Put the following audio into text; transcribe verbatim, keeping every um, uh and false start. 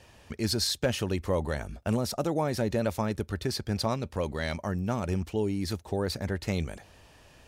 is a specialty program. Unless otherwise identified, the participants on the program are not employees of Corus Entertainment.